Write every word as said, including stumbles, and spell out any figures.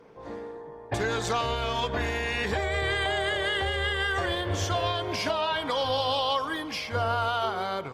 'Tis I'll be here in sunshine or in shadow.